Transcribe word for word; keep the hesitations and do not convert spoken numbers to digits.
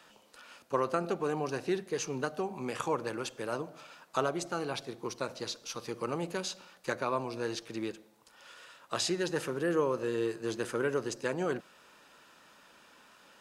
Por lo tanto, podemos decir que es un dato mejor de lo esperado a la vista de las circunstancias socioeconómicas que acabamos de describir. Así, desde febrero de, desde febrero de este año, el